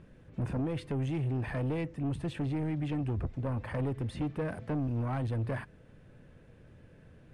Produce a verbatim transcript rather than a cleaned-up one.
ما فماش توجيه للحالات المستشفى الجامعي بجندوبه، دونك حالات بسيطه تم المعالجه نتاعها